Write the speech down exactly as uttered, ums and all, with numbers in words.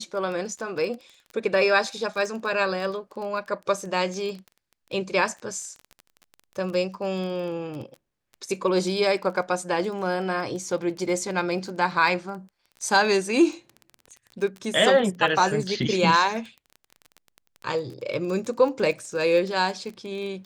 pelo menos também, porque daí eu acho que já faz um paralelo com a capacidade, entre aspas, também com psicologia e com a capacidade humana e sobre o direcionamento da raiva, sabe assim? Do que É somos capazes de interessante isso. criar. Ali- É muito complexo. Aí eu já acho que,